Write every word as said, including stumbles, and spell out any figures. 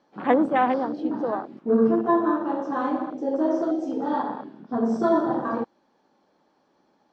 很想很想去做。有看到吗？刚才正在升级的很瘦的孩子。